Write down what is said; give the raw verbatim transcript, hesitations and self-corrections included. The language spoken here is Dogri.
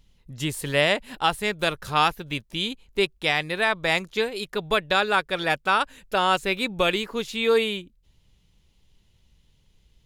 जिसलै असें दरखास्त दित्ती ते कैनरा बैंक च इक बड्डा लाकर लैता तां असें गी बड़ी खुशी होई।